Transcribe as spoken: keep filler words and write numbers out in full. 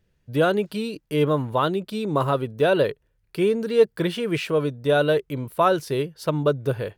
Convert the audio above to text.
उद्यानिकी एवं वानिकी महाविद्यालय केंद्रीय कृषि विश्वविद्यालय, इम्फाल से संबद्ध है।